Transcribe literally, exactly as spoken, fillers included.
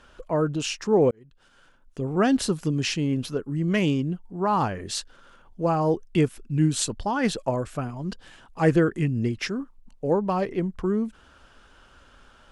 are destroyed, the rents of the machines that remain rise, while if new supplies are found, either in nature or by improved